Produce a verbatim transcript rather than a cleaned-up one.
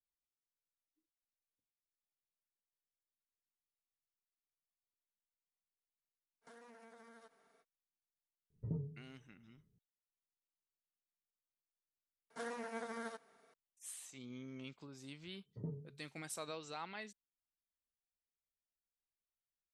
Uhum. Sim, inclusive eu tenho começado a usar, mas